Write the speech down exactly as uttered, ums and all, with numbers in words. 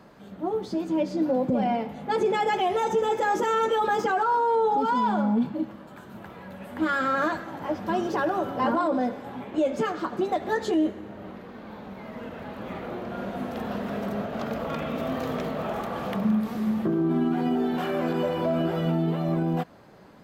哦，谁才是魔鬼？那请大家给热情的掌声，给我们小鹿。谢谢。好，欢迎小鹿来帮我们演唱好听的歌曲。